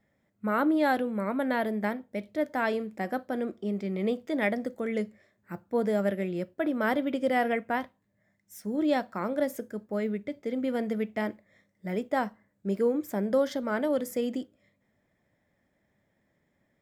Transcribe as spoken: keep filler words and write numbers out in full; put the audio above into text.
மாமியாரும் மாமனாருந்தான் பெற்ற தாயும் தகப்பனும் என்று நினைத்து நடந்து கொள்ளு. அப்போது அவர்கள் எப்படி மாறிவிடுகிறார்கள் பார். சூர்யா காங்கிரஸுக்கு போய்விட்டு திரும்பி வந்து விட்டான். லலிதா, மிகவும் சந்தோஷமான ஒரு செய்தி.